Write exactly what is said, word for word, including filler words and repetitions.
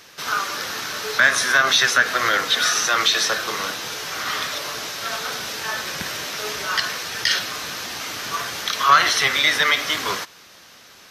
Ben sizden bir şey saklamıyorum. Kimse sizden bir şey saklamıyor. Hayır, sevgili izlemek değil bu.